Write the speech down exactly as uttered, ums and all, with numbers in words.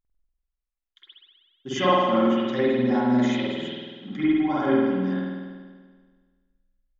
The shop folks were taking down their shutters, and people were hoping there.